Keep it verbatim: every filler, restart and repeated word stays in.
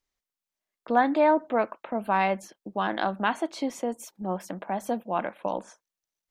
Glendale Brook provides one of Massachusetts' most impressive waterfalls.